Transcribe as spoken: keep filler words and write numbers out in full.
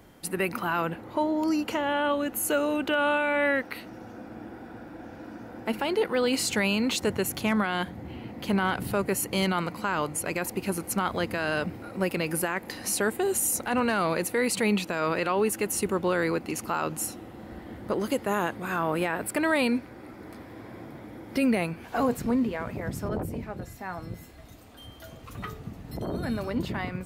There's the big cloud. Holy cow, it's so dark. I find it really strange that this camera cannot focus in on the clouds. I guess because it's not like a like an exact surface. I don't know. It's very strange though. It always gets super blurry with these clouds. But look at that. Wow, yeah, it's gonna rain. Ding dang. Oh, it's windy out here, so let's see how this sounds. Ooh, and the wind chimes.